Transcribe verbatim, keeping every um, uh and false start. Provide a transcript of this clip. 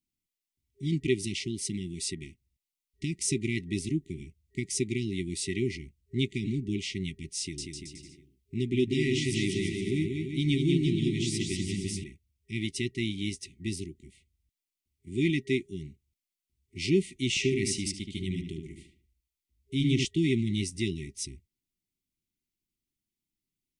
Он превзошел самого себя. Так сыграть Безрукова, как сыграл его Сережа, никому больше не под силу. Наблюдаешь за его игрой и невольно ловишь себя на мысли. А ведь это и есть Безруков. Вылитый он. Жив еще российский кинематограф. И ничто ему не сделается.